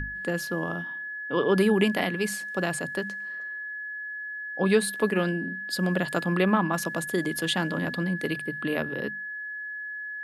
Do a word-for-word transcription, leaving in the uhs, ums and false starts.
Det så, och det gjorde inte Elvis på det sättet. Och just på grund, som hon berättade, att hon blev mamma så pass tidigt, så kände hon att hon inte riktigt blev